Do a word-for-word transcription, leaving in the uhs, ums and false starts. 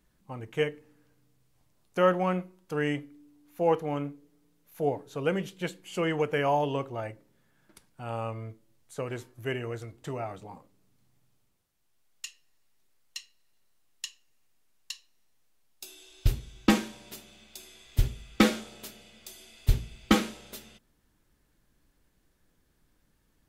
on the kick. Third one, three. Fourth one, four. So let me just show you what they all look like. Um, so this video isn't two hours long.